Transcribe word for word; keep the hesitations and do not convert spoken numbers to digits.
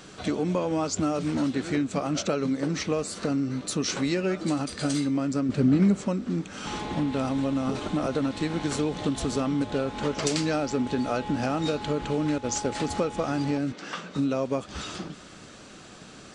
Die Umbaumaßnahmen und die vielen Veranstaltungen im Schloss dann zu schwierig. Man hat keinen gemeinsamen Termin gefunden und da haben wir nach einer Alternative gesucht und zusammen mit der Teutonia, also mit den alten Herren der Teutonia, das ist der Fußballverein hier in Laubach,